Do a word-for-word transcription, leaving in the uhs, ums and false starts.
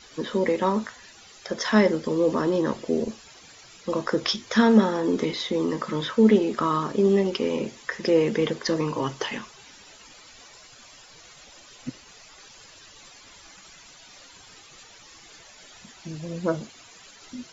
소리랑 기타 차이도 너무 많이 나고 뭔가 그 기타만 낼 수 있는 그런 소리가 있는 게 그게 매력적인 것 같아요. 음.